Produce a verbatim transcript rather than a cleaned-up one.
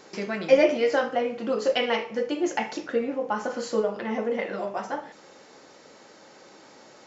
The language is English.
Exactly, that's what I'm planning to do. So and like the thing is I keep craving for pasta for so long and I haven't had a lot of pasta.